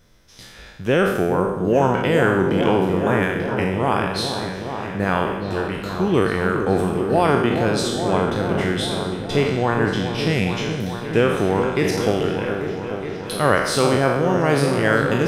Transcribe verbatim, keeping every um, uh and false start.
Therefore, warm air would be over the land and rise. Now, there would be cooler air over the water because water temperatures take more energy to change. Therefore, it's colder there. Alright, so we have warm rising air, and this